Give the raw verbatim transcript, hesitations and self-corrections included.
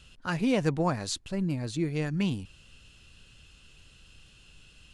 I hear the boy as plainly as you hear me.